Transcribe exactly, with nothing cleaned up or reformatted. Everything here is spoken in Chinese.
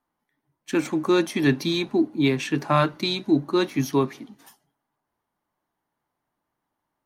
这出歌剧的第一部，也是他第一部歌剧作品。